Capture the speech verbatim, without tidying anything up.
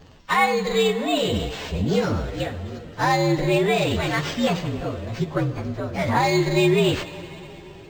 Al revés, señor. Al revés. Bueno, así hacen todos, así cuentan todos. Al revés.